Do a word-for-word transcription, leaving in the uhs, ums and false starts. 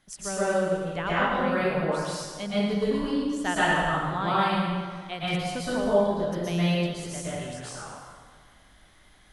strode down a gray horse, and Dewey sat on the line and took hold of its mane to steady herself.